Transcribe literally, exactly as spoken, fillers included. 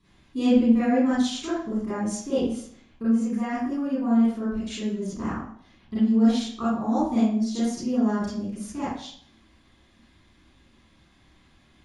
He had been very much struck with Guy's face. It was exactly what he wanted for a picture he was about, and he wished of all things just to be allowed to make a sketch.